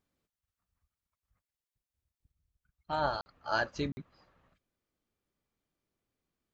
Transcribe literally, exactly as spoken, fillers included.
हाँ, आरसीबी।